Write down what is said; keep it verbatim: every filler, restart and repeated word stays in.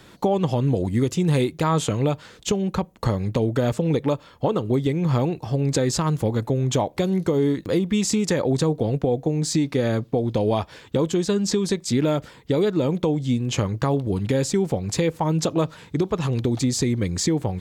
乾旱無雨嘅天氣，加上咧中級強度嘅風力啦，可能會影響控制山火嘅工作。根據 A B C 即係澳洲廣播公司嘅報道啊，有最新消息指咧，有一輛到現場救援嘅消防車翻側啦，亦都不幸導致四名消防